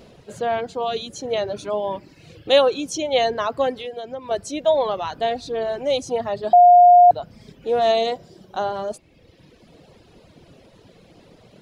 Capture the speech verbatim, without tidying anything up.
虽然说一七年的时候没有一七年拿冠军的那么激动了吧，但是内心还是很的，因为呃。